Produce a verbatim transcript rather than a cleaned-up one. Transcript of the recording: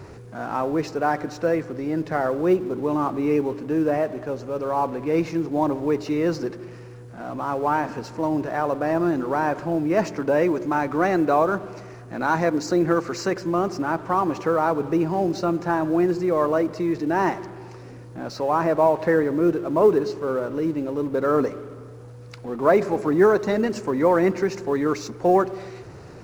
Uh, I wish that I could stay for the entire week, but will not be able to do that because of other obligations, one of which is that uh, my wife has flown to Alabama and arrived home yesterday with my granddaughter, and I haven't seen her for six months, and I promised her I would be home sometime Wednesday or late Tuesday night. Uh, so I have ulterior motives for uh, leaving a little bit early. We're grateful for your attendance, for your interest, for your support.